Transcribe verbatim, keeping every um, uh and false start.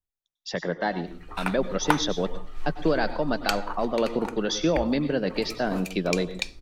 Secretari, amb veu però sense vot, actuarà com a tal el de la corporació o membre d'aquesta en qui delegue.